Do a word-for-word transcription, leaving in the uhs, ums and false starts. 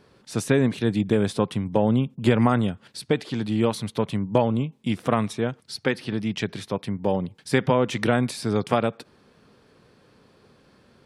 с седем хиляди и деветстотин болни, Германия с пет хиляди и осемстотин болни и Франция с пет хиляди и четиристотин болни. Все повече граници се затварят